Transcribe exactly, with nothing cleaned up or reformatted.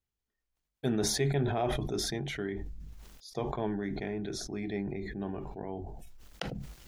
In the second half of the century, Stockholm regained its leading economic role.